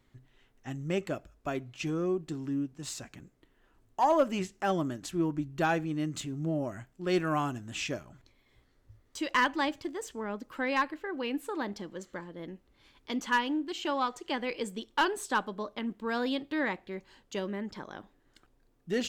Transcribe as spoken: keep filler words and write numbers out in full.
and makeup by Joe Duluth the Second. All of these elements we will be diving into more later on in the show. To add life to this world, choreographer Wayne Salento was brought in. And tying the show all together is the unstoppable and brilliant director, Joe Mantello. This